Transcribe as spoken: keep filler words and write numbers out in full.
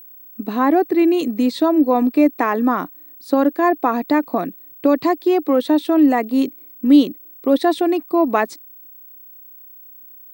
ᱵᱷᱟᱨᱚᱛ ᱨᱤᱱᱤᱡ ᱫᱤᱥᱚᱢ ᱜᱚᱢᱠᱮ ᱛᱟᱞᱢᱟ ᱥᱚᱨᱠᱟᱨ ᱯᱟᱦᱴᱟ ᱠᱷᱚᱱ ᱴᱚᱴᱷᱟᱠᱤᱭᱟᱹ ᱯᱨᱚᱥᱟᱥᱚᱱ ᱞᱟᱹᱜᱤᱫ ᱢᱤᱫ ᱯᱨᱚᱥᱟᱥᱚᱱᱤᱠ ᱠᱚ ᱵᱟᱪᱷᱱᱟᱣ ᱾